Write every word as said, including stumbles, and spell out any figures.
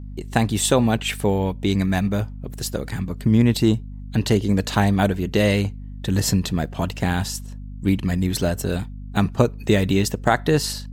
thank you so much for being a member of the Stoic Handbook community and taking the time out of your day to listen to my podcast, read my newsletter, and put the ideas to practice